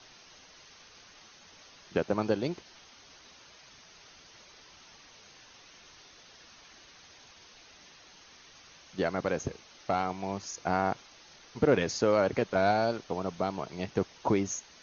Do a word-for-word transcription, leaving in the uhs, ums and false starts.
Ya te mandé el link. Ya me aparece. Vamos a Progreso, a ver qué tal, cómo nos vamos en estos quiz